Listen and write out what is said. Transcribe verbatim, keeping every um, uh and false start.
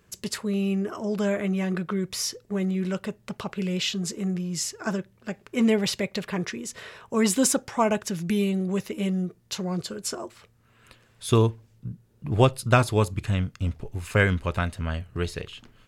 between older and younger groups when you look at the populations in these other, like in their respective countries? Or is this a product of being within Toronto itself? So what that's what became imp- very important in my research.